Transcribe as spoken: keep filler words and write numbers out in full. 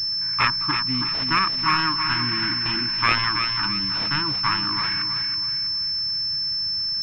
I'll put the start file and the end file and the sound files